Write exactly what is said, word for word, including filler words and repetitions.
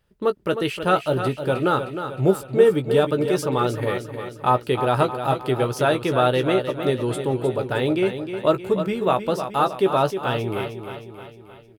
प्रतिष्ठा अर्जित करना मुफ्त में विज्ञापन के समान है। आपके ग्राहक आपके व्यवसाय के बारे में अपने दोस्तों को बताएंगे और खुद भी वापस आपके पास आएंगे।